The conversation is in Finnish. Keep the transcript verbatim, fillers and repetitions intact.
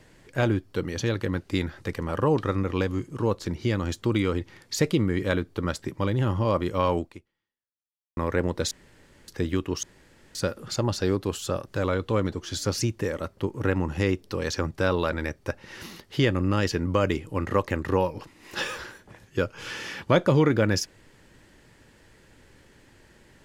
älyttömiä. Sen jälkeen mentiin tekemään Roadrunner-levy Ruotsin hienoihin studioihin. Sekin myi älyttömästi. Mä olin ihan haavi auki. No Remutes jutussa. Samassa jutussa täällä on jo toimituksessa siteerattu Remun heittoa ja se on tällainen, että hienon naisen body on rock and roll. Ja vaikka Hurriganes